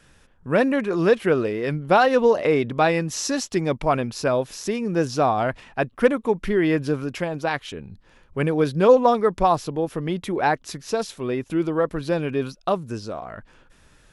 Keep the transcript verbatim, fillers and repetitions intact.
Rendered literally invaluable aid by insisting upon himself seeing the Tsar at critical periods of the transaction, when it was no longer possible for me to act successfully through the representatives of the Tsar,